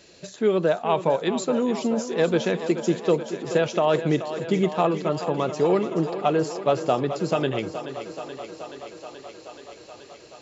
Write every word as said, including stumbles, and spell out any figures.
Geschäftsführer der A V M Solutions. Er beschäftigt sich dort sehr stark mit digitaler Transformation und alles, was damit zusammenhängt.